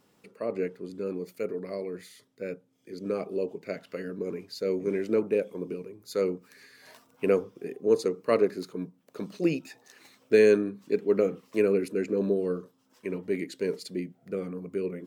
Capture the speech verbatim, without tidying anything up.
The project was done with federal dollars that is not local taxpayer money. So, and there's no debt on the building. So, you know, once a project is com- complete, then it, we're done. You know, there's there's no more, you know, big expense to be done on the building.